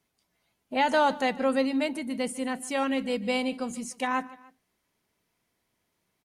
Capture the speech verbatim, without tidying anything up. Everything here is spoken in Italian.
E adotta i provvedimenti di destinazione dei beni confiscati